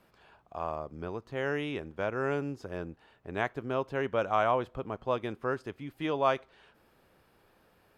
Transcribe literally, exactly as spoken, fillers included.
uh, military and veterans and, and active military, but I always put my plug in first. If you feel like